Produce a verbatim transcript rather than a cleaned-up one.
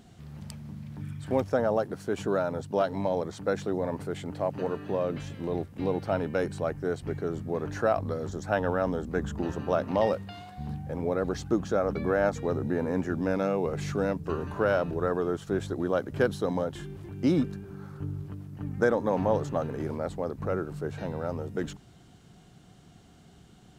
It's one thing I like to fish around is black mullet, especially when I'm fishing topwater plugs, little, little tiny baits like this, because what a trout does is hang around those big schools of black mullet. And whatever spooks out of the grass, whether it be an injured minnow, a shrimp, or a crab, whatever those fish that we like to catch so much eat, they don't know a mullet's not going to eat them. That's why the predator fish hang around those big schools.